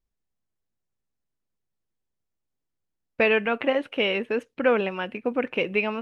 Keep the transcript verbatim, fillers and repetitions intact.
Pero ¿no crees que eso es problemático? Porque, digamos,